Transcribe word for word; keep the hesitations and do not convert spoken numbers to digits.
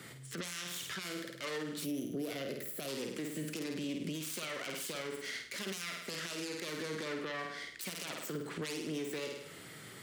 Thrash Punk O G. We are excited. This is going to be the show of shows. Come out, say hi to your Go Go Go Girl. Check out some great music.